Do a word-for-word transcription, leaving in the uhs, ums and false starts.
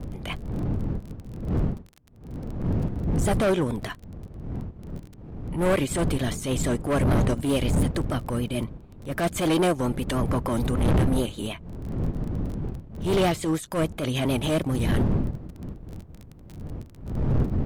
Satoi lunta. Nuori sotilas seisoi kuorma-auton vieressä tupakoiden ja katseli neuvonpitoon kokoontuneita miehiä. Hiljaisuus koetteli hänen hermojaan.